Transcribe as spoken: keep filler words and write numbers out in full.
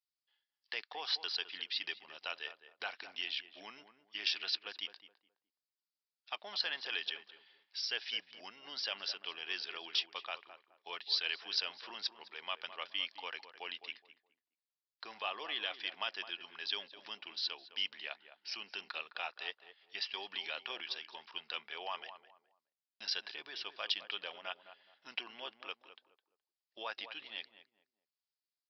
Te costă să fii lipsit de bunătate, dar când ești bun, ești răsplătit. Acum să ne înțelegem. Să fii bun nu înseamnă să tolerezi răul și păcatul, ori să refuzi să înfrunți problema pentru a fi corect politic. Când valorile afirmate de Dumnezeu în cuvântul Său, Biblia, sunt încălcate, este obligatoriu să-i confruntăm pe oameni. Însă trebuie să o faci întotdeauna într-un mod plăcut. O atitudine